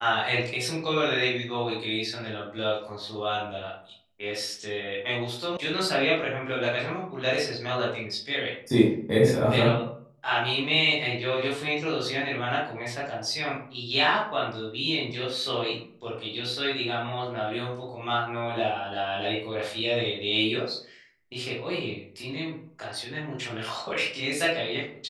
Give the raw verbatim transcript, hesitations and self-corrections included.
Ah, el que hizo un cover de David Bowie que hizo en el Unplugged con su banda. Este, me gustó. Yo no sabía, por ejemplo, la canción más popular es Smell That Teen Spirit, Sí, esa, pero ajá. a mí me, eh, yo, yo fui introducido a Nirvana con esa canción y ya cuando vi en Yo Soy, porque Yo Soy, digamos, me abrió un poco más, ¿no? La, la, la discografía de, de ellos, dije, oye, tienen canciones mucho mejores que esa que había